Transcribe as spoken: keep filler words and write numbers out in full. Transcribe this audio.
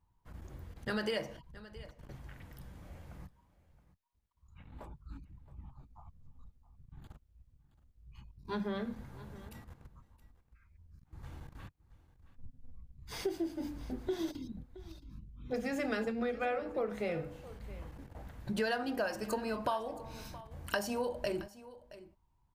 No me tires, no me tires. Ujú. Es que se me hace muy raro porque yo la única vez que he comido pavo ha sido el